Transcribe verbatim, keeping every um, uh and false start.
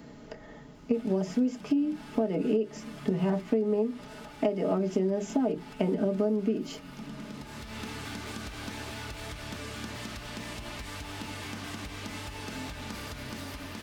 It was risky for the eggs to have remained at the original site, an urban beach.